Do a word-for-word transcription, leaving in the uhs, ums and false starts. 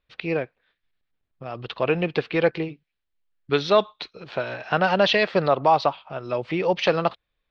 تفكيرك. بتقارني بتفكيرك ليه؟ بالظبط. فانا انا شايف ان اربعه صح. لو في اوبشن اللي انا